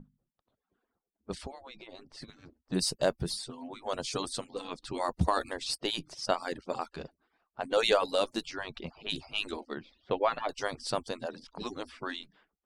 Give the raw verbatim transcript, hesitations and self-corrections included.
Before we get into this episode, we want to show some love to our partner, Stateside Vodka. I know y'all love to drink and hate hangovers, so why not drink something that is gluten-free,